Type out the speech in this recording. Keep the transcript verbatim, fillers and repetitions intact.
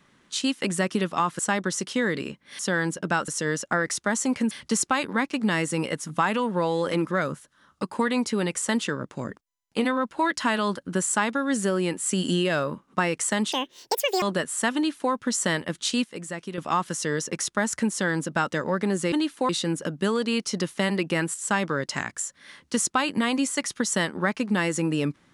Chief Executive Office of Cybersecurity concerns about the services are expressing concern despite recognizing its vital role in growth, according to an Accenture report. In a report titled The Cyber Resilient C E O by Accenture, it's revealed that seventy-four percent of chief executive officers express concerns about their organization's ability to defend against cyber attacks, despite ninety-six percent recognizing the importance